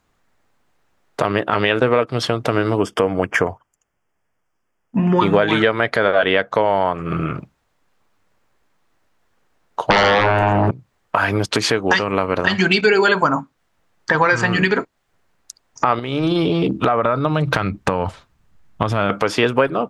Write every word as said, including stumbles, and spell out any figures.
También, a mí el de Black Museum también me gustó mucho. Muy, muy Igual y bueno. yo me quedaría con, con, ay, no estoy San, seguro, la San verdad. Junipero igual es bueno. ¿Te acuerdas de San Mm, Junipero? a mí, la verdad, no me encantó. O sea, pues sí es bueno,